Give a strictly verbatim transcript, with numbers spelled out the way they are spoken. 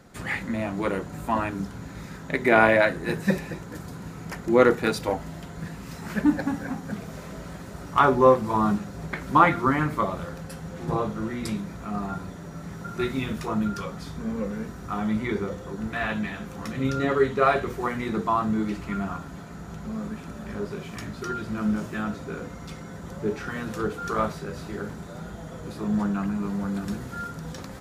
Man, what a fine a guy. I, it, what a pistol. I love Bond. My grandfather loved reading um, the Ian Fleming books. Oh, right. I mean, he was a, a madman for him. And he never, he died before any of the Bond movies came out. Oh, yeah, it was a shame. So we're just numbing up down to the, the transverse process here. Just a little more numbing, a little more numbing.